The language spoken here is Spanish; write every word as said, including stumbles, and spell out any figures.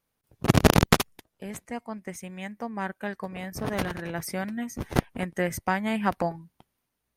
Este acontecimiento marca el comienzo de las relaciones entre España y Japón.